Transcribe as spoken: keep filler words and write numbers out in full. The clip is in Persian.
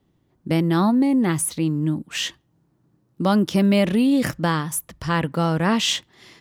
به نام نسرین نوش. وان که مریخ بست پرگارش،